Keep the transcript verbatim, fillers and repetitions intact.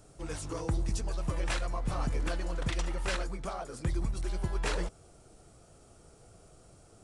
Let's roll, get your motherfucking head out my pocket. Now they wanna make a nigga feel like we potters. Nigga, we was looking for a day.